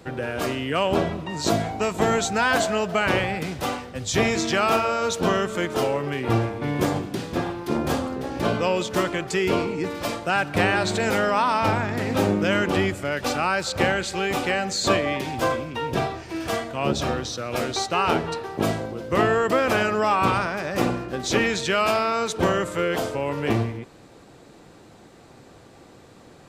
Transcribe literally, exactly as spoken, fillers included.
Daddy owns the First National Bank, and she's just perfect for me. Those crooked teeth, that cast in her eye, they're defects I scarcely can see. 'Cause her cellar's stocked with bourbon and rye, and she's just perfect for me.